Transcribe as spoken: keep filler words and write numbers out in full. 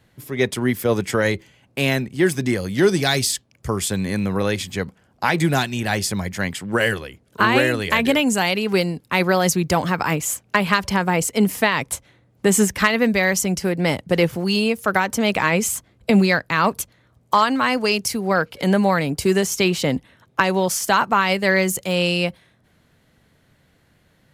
forget to refill the tray. And here's the deal. You're the ice person in the relationship. I do not need ice in my drinks. Rarely. I, Rarely I, I get anxiety when I realize we don't have ice. I have to have ice. In fact, this is kind of embarrassing to admit, but if we forgot to make ice and we are out, on my way to work in the morning to the station, I will stop by. There is a